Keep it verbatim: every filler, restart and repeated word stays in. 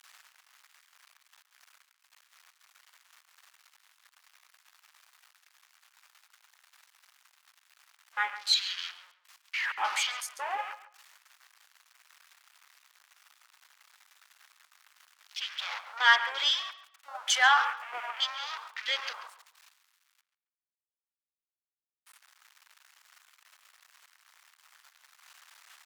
हाँ जी, ऑप्शंस तो ठीक है, माधुरी, पूजा, मोहिनी, ऋतु।